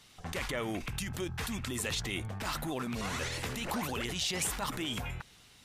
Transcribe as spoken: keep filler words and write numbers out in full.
Cacao, tu peux toutes les acheter. Parcours le monde. Découvre les richesses par pays.